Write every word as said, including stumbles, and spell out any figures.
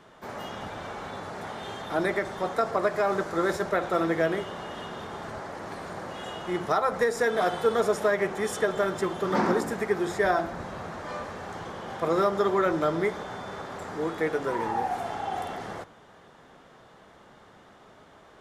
అనేక కొత్త పథకాలను ప్రవేశపెడతానని కానీ ఈ భారతదేశాన్ని అత్యున్నత స్థాయికి తీసుకెళ్తానని చెబుతున్న పరిస్థితికి దృష్ట్యా ప్రజలందరూ కూడా నమ్మి ఓట్లేయడం జరిగింది.